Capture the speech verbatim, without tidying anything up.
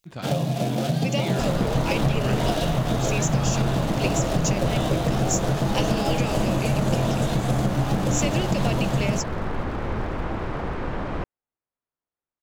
Kyle. Without Coco, I'd be like a face-cushion place for Chennai Quick Cards as an all-rounder in U K K. Several Kabaddi players